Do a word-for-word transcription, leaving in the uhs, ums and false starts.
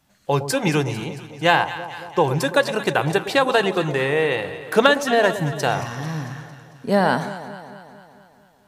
어쩜 이러니? 야, 너 언제까지 그렇게 남자 피하고 다닐 건데 그만 좀 해라 진짜. 야,